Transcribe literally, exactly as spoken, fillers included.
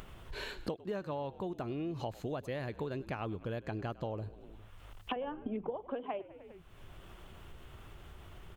讀呢一個高等學府或者係高等教育嘅咧更加多咧？係啊，如果佢係